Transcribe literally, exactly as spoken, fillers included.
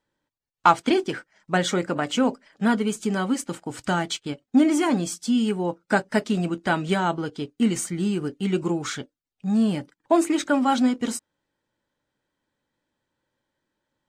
А в-третьих, большой кабачок надо везти на выставку в тачке. Нельзя нести его, как какие-нибудь там яблоки или сливы или груши. Нет, он слишком важная персона.